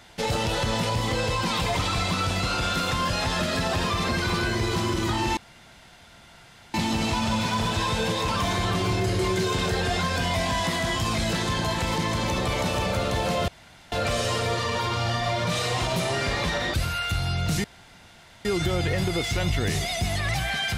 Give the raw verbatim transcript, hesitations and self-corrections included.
Feel good end of the century.